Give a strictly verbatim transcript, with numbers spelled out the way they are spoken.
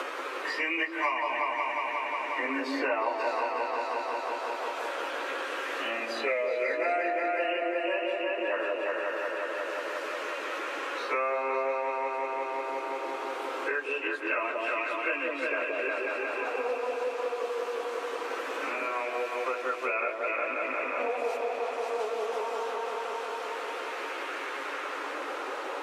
In the coma, in the cell, and so they're not even paying attention. So there she's done. She's finished that. Now we'll put her back in.